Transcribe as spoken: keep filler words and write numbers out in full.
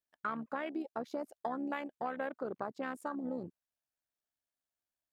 आमकांय बी अशेंच online order करपाचें आसा म्हणून